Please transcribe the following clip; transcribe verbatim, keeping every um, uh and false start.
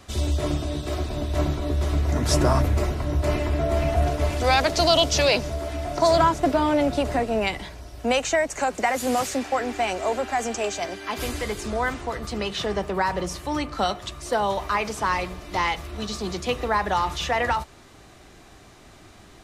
I'm stopping. The rabbit's a little chewy. Pull it off the bone and keep cooking it. Make sure it's cooked. That is the most important thing over presentation. I think that it's more important to make sure that the rabbit is fully cooked, so I decide that we just need to take the rabbit off, shred it off.